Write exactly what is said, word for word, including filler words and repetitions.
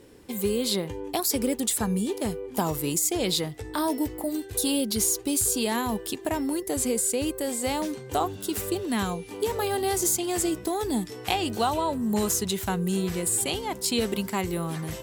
Veja, é um segredo de família? Talvez seja. Algo com um quê de especial que para muitas receitas é um toque final. E a maionese sem azeitona? É igual ao almoço de família sem a tia brincalhona.